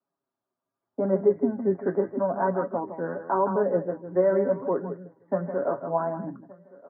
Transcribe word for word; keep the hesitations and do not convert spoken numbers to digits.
In addition to traditional agriculture, Alba is a very important center of wine.